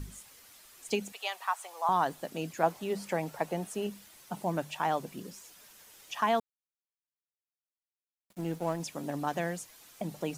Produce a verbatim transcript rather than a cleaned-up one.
States began passing laws that made drug use during pregnancy a form of child abuse. Child newborns from their mothers and placed